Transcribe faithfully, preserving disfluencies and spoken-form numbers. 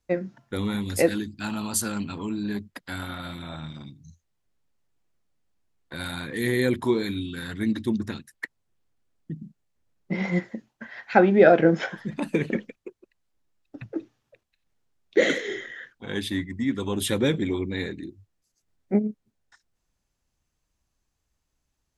تمام. تمام، اد- أسألك أنا مثلا أقول لك آه آه إيه هي الكو ال- الرينج تون بتاعتك؟ حبيبي قرب. ماشي، جديدة برضه، شبابي الأغنية دي.